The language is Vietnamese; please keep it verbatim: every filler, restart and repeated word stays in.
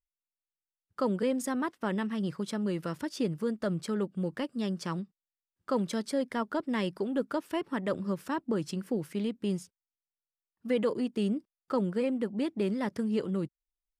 Cổng game ra mắt vào năm hai nghìn không trăm mười và phát triển vươn tầm châu lục một cách nhanh chóng. Cổng trò chơi cao cấp này cũng được cấp phép hoạt động hợp pháp bởi chính phủ Philippines. Về độ uy tín, cổng game được biết đến là thương hiệu nổi